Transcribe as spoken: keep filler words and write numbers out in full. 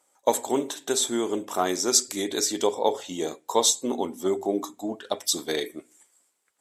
Aufgrund des höheren Preises gilt es jedoch auch hier, Kosten und Wirkung gut abzuwägen.